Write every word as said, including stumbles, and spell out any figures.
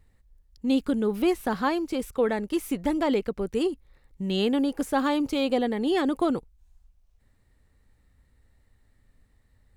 నీకు నువ్వే సహాయం చేసుకోడానికి సిద్ధంగా లేకపోతే, నేను నీకు సహాయం చేయగలనని అనుకోను.